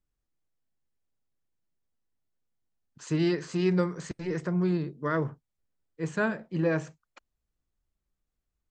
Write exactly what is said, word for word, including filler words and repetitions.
Sí, sí, no, sí, está muy, wow. Esa y las